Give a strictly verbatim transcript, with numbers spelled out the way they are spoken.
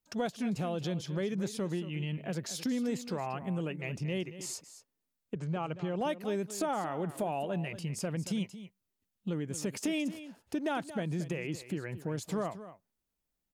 Western intelligence rated the Soviet Union as extremely strong in the late nineteen eighties. It did not appear likely that Tsar would fall in nineteen seventeen. Louis the sixteenth did not spend his days fearing for his throne.